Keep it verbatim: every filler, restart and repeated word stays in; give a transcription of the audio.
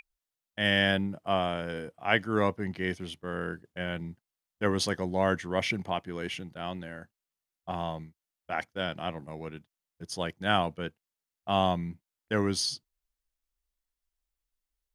and uh, I grew up in Gaithersburg, and there was like a large Russian population down there um, back then. I don't know what it, it's like now, but um, there was